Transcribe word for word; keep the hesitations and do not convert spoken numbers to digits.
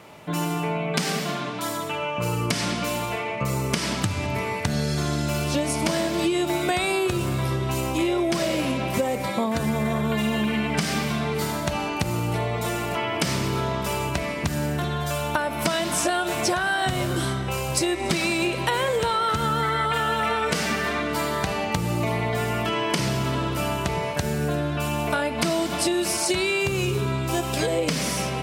Just when you make your way back home, I find some time to be alone. I go to see the place